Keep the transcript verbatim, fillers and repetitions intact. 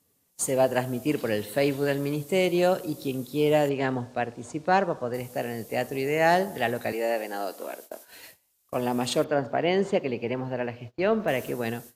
se va a transmitir por el Facebook del Ministerio y quien quiera, digamos, participar va a poder estar en el Teatro Ideal de la localidad de Venado Tuerto. Con la mayor transparencia que le queremos dar a la gestión para que, bueno,